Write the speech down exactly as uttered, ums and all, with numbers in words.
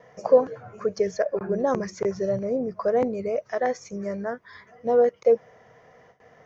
ko kugeza ubu nta masezerano y'imikoranire arasinyana n'abategura iri rushanwa